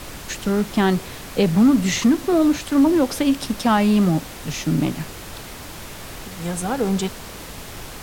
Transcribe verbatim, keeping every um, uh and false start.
oluştururken e, bunu düşünüp mü oluşturmalı yoksa ilk hikayeyi mi düşünmeli? Yazar önce